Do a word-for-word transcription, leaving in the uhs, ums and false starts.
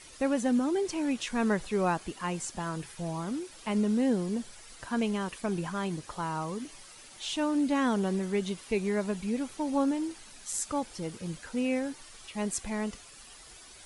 There was a momentary tremor throughout the icebound form, and the moon, coming out from behind the cloud, shone down on the rigid figure of a beautiful woman sculpted in clear, transparent